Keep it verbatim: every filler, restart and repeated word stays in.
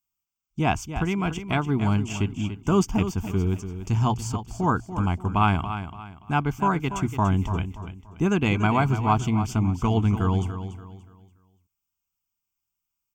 Yes, yes pretty, much, pretty much everyone, everyone should eat those types of foods to help support the microbiome. Now, before I get too far into it, the other day my wife was watching some Golden Girls